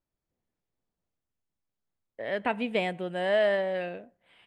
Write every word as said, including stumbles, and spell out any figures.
É, tá vivendo, né?